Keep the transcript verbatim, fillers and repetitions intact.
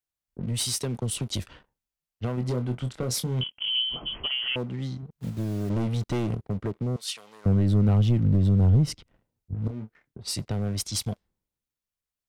du système constructif. J'ai envie de dire, de toute façon, aujourd'hui, de l'éviter complètement si on est dans des zones argiles ou des zones à risque. Donc, c'est un investissement